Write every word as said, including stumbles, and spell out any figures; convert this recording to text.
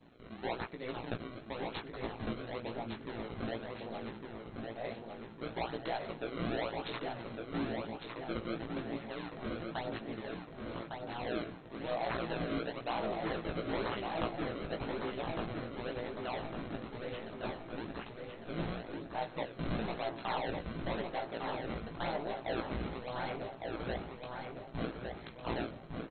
Vaccinations enabled us to multiply. Okay? But on the death of the moon, the death of the moon, the now, we're also going to think about it, the version of the moon that we're designing for the that's the thing about power, what is that the power, the power, the power, the power, the power,